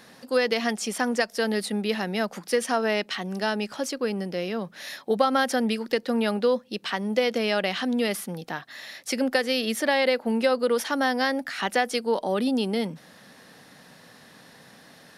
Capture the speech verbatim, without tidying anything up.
구에 대한 지상작전을 준비하며 국제사회의 반감이 커지고 있는데요. 오바마 전 미국 대통령도 이 반대 대열에 합류했습니다. 지금까지 이스라엘의 공격으로 사망한 가자지구 어린이는